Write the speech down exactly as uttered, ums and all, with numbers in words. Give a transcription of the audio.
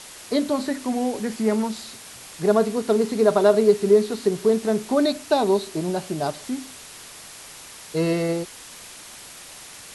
Entonces, como decíamos, Gramático establece que la palabra y el silencio se encuentran conectados en una sinapsis, eh,